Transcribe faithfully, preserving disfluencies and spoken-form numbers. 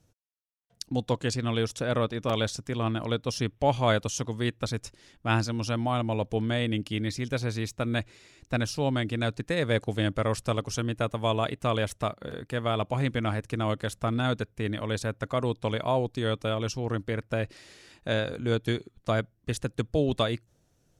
Mutta toki siinä oli just se ero, että Italiassa tilanne oli tosi paha, ja tuossa kun viittasit vähän semmoiseen maailmanlopun meininkiin, niin siltä se siis tänne, tänne Suomeenkin näytti T V-kuvien perusteella, kun se mitä tavallaan Italiasta keväällä pahimpina hetkinä oikeastaan näytettiin, niin oli se, että kadut oli autioita ja oli suurin piirtein lyöty tai pistetty puuta ikkunalle